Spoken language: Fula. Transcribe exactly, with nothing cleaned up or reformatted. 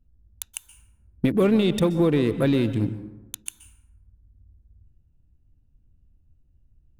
mi ɓorni toggore ɓalejum